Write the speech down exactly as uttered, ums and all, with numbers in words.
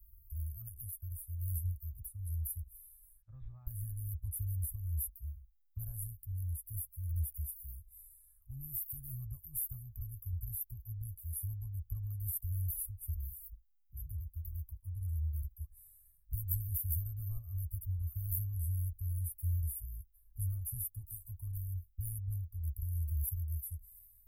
ale i starší vězni a odsouzenci rozváželi je po celém Slovensku. Mrazík měl štěstí v neštěstí. Umístili ho do ústavu pro výkon trestu odnětí svobody pro mladistvé v Sučanech. Nebylo to daleko od Ružomberku. Nejdříve se zaradoval, ale teď mu docházelo, že je to ještě horší. Znal cestu i okolí, nejednou tudy projížděl s rodiči.